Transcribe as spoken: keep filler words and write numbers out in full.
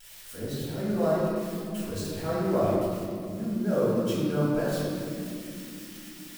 Dress it how you like, dress it how you like. You know that you know best.